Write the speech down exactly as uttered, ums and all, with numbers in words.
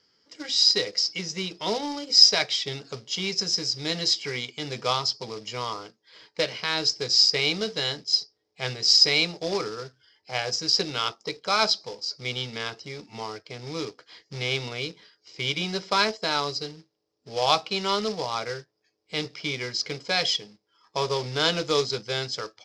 Chapter six is the only section of Jesus' ministry in the Gospel of John that has the same events and the same order as the Synoptic Gospels, meaning Matthew, Mark, and Luke, namely feeding the five thousand, walking on the water, and Peter's confession, although none of those events are